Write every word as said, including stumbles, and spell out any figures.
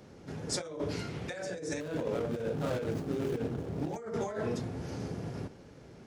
So that's an example of the non-exclusion. More important,